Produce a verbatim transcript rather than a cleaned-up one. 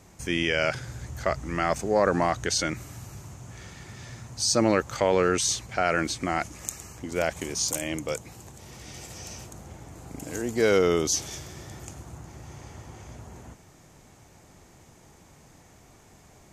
The uh, cottonmouth water moccasin. Similar colors, patterns not exactly the same, but there he goes.